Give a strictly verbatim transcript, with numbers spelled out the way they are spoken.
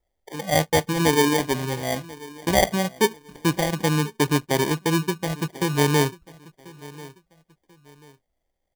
ऐसे अपने नजरिया बदल रहा है, अपने आप को डिजाइन करने की कोशिश करे, इस तरीके से आप इसको बोले